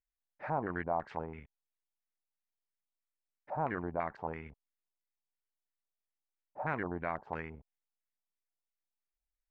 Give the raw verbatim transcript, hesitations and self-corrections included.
Heterodoxly. Heterodoxly. Heterodoxly.